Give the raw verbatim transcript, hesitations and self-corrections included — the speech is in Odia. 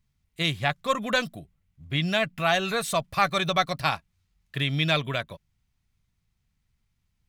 ଏ ହ୍ୟାକରଗୁଡ଼ାଙ୍କୁ ବିନା ଟ୍ରାଏଲ୍‌ରେ ସଫା କରିଦବା କଥା । କ୍ରିମିନାଲଗୁଡ଼ାକ ।